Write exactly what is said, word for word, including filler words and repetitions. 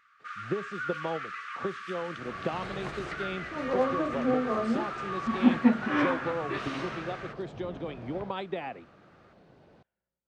This is the moment. Chris Jones will dominate this game. Chris Jones will have multiple sacks in this game. Joe Burrow will be looking up at Chris Jones going, "You're my daddy."